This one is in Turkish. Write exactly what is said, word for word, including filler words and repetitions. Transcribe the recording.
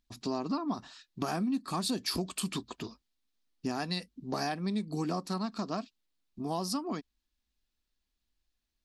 haftalarda ama Bayern Münih karşısında çok tutuktu. Yani Bayern Münih gol atana kadar muazzam oyun.